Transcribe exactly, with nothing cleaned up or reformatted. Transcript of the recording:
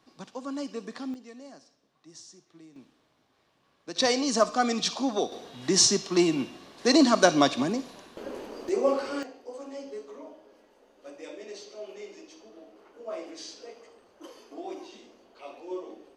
But overnight, they've become millionaires. Discipline. The Chinese have come in Chikubo. Discipline. They didn't have that much money. They work hard. Overnight, they grow. But there are many strong names in Chikubo who I respect. Boji, Kagoro,